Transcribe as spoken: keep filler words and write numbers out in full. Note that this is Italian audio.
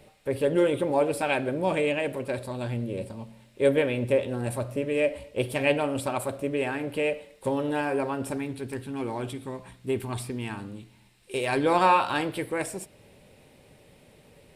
perché l'unico modo sarebbe morire e poter tornare indietro. E ovviamente non è fattibile e credo non sarà fattibile anche con l'avanzamento tecnologico dei prossimi anni. E allora anche questo